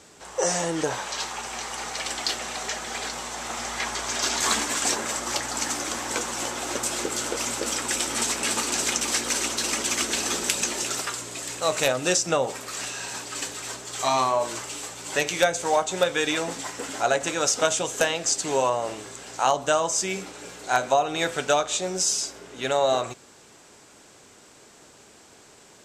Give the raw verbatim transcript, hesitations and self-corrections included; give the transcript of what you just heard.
And uh, okay, on this note, um, thank you guys for watching my video. I'd like to give a special thanks to um, Al Delcy at Volunteer Productions. You know, um,